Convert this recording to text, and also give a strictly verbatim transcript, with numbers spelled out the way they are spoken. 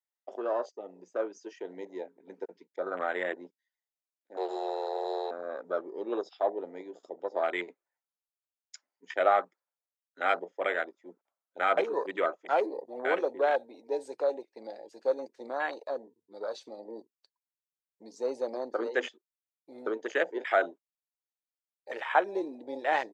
أخويا أصلًا بسبب السوشيال ميديا اللي أنت بتتكلم عليها دي، آآ بقى بيقول لأصحابه لمّا ييجوا يخبطوا عليه مش هالعب، أنا قاعد باتفرج على اليوتيوب، أنا قاعد باشوف أيوه، فيديو على الفيسبوك أيوه، ما مش باقول عارف لك إيه. بقى ب ده الذكاء الاجتماعي، الذكاء الاجتماعي قَل، ما بقاش موجود، مش زي زمان طب أنت تلاقي ش طب إمم. أنت شايف إيه الحل؟ الحل ال من الأهل،